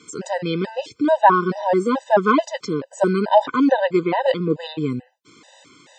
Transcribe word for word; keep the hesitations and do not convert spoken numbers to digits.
das Unternehmen nicht nur Warenhäuser verwaltete, sondern auch andere Gewerbeimmobilien.